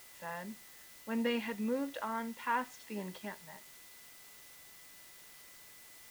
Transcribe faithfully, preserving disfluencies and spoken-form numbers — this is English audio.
said, when they had moved on past the encampment.